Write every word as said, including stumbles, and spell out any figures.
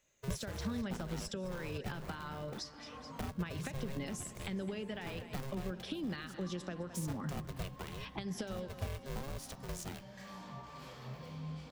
start telling myself a story about my effectiveness, and the way that I overcame that was just by working more. And so